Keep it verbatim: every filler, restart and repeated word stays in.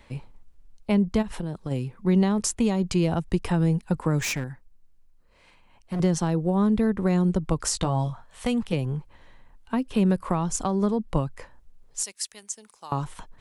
and definitely renounced the idea of becoming a grocer. And as I wandered round the bookstall, thinking, I came across a little book, Sixpence and Cloth,